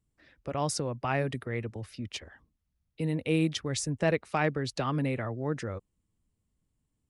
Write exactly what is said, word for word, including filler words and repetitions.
but also a biodegradable future. In an age where synthetic fibers dominate our wardrobe,